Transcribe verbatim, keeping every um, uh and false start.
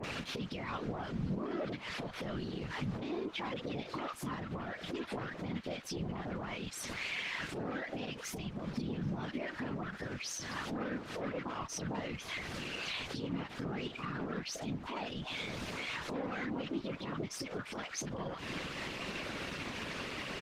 figure out what would fulfill you and then try to get it outside of work if work benefits you in other ways. For example, do you love your coworkers or, or your boss or both? Do you have great hours and pay? Or maybe your job is super flexible?